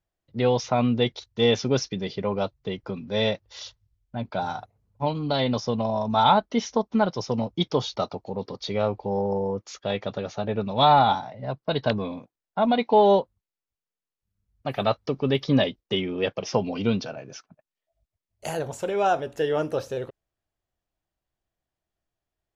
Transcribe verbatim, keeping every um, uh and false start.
量産できて、すごいスピードで広がっていくんで、なんか、本来のその、まあ、アーティストってなると、その意図したところと違う、こう、使い方がされるのは、やっぱり多分、あんまりこう、なんか納得できないっていう、やっぱり層もいるんじゃないですかね。いや、でもそれはめっちゃ言わんとしてる